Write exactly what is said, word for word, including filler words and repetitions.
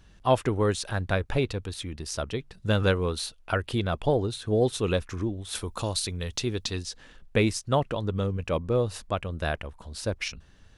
Afterwards, Antipater pursued this subject. Then there was Archenopolis, who also left rules for casting nativities based not on the moment of birth but on that of conception.